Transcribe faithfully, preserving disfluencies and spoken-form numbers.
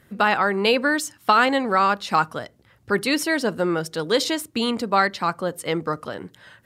By our neighbors, Fine and Raw Chocolate, producers of the most delicious bean-to-bar chocolates in Brooklyn.